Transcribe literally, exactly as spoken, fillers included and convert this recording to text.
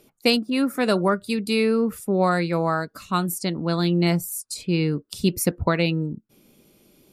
Thank you for the work you do, for your constant willingness to keep supporting